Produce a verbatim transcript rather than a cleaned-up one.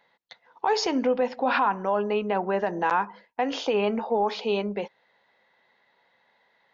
Oes unrhyw beth gwahanol neu newydd yna, yn lle'n holl hen beth?